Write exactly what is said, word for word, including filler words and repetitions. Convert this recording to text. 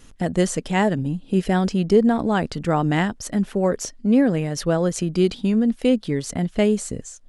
At this academy, he found he did not like to draw maps and forts nearly as well as he did human figures and faces.